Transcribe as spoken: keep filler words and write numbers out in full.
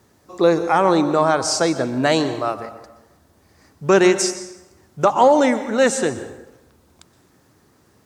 I don't even know how to say the name of it. But it's the only, listen,